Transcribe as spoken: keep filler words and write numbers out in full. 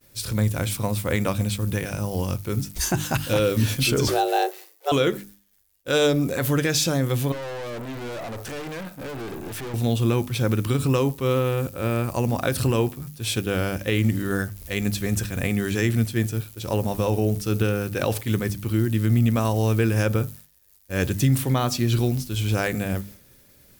Dus het gemeentehuis verandert voor één dag in een soort D H L-punt. Uh, um, dat is wel, uh, wel leuk. Um, en voor de rest zijn we vooral uh, nu uh, aan het trainen. Uh, de, veel van onze lopers hebben de bruggenlopen uh, allemaal uitgelopen. Tussen de één uur eenentwintig en één uur zevenentwintig. Dus allemaal wel rond de, de elf kilometer per uur die we minimaal uh, willen hebben. Uh, de teamformatie is rond. Dus we zijn uh,